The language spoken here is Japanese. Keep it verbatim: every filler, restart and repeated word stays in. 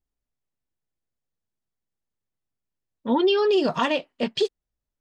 オニオンリング、あれ、え、ピ